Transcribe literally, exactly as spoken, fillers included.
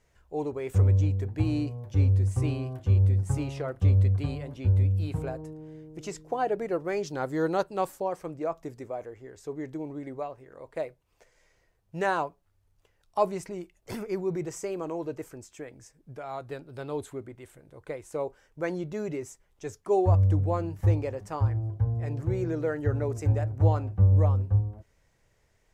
all the way from a G to B, G to C, G to C sharp, G to D, and G to E flat, which is quite a bit of range now. We're not, not far from the octave divider here, so we're doing really well here, okay? Now, obviously, it will be the same on all the different strings. The, uh, the, the notes will be different, okay? So when you do this, just go up to one thing at a time and really learn your notes in that one run.